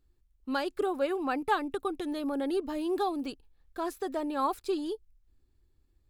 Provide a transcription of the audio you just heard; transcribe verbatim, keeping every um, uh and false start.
Microwave మంట అంటుకుంటుందేమోనని భయంగా ఉంది. కాస్త దాన్ని ఆఫ్ చెయ్యి.